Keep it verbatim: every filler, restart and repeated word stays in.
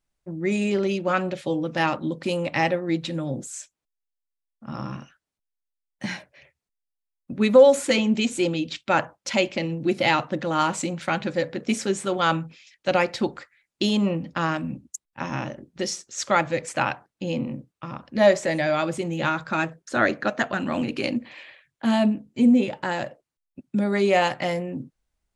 really wonderful about looking at originals. Uh, we've all seen this image, but taken without the glass in front of it. But this was the one that I took in um, uh, the Schreibwerkstatt in, uh, no, so no, I was in the archive. Sorry, got that one wrong again. Um, in the uh, Maria and